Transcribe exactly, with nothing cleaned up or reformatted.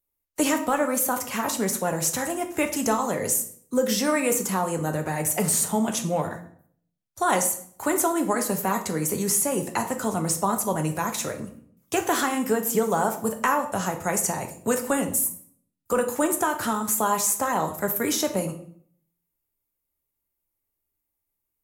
They have buttery soft cashmere sweaters starting at fifty dollars, luxurious Italian leather bags, and so much more. Plus, Quince only works with factories that use safe, ethical, and responsible manufacturing. Get the high-end goods you'll love without the high price tag with Quince. Go to quince.com slash style for free shipping